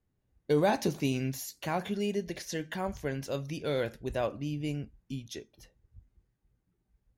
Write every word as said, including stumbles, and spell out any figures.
Eratosthenes calculated the circumference of the Earth without leaving Egypt.